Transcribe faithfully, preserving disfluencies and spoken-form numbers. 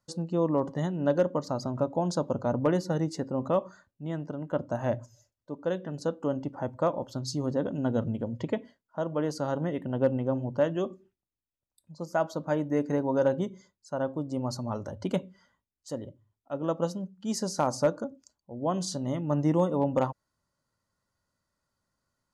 प्रश्न की ओर लौटते हैं। नगर प्रशासन का कौन सा प्रकार बड़े शहरी क्षेत्रों का नियंत्रण करता है? तो करेक्ट आंसर पच्चीस का ऑप्शन सी हो जाएगा, नगर निगम। ठीक है, हर बड़े शहर में एक नगर निगम होता है जो तो साफ सफाई देख रेख वगैरह की सारा कुछ जिम्मा संभालता है। ठीक है, चलिए अगला प्रश्न, किस शासक वंश ने मंदिरों एवं ब्राह्मण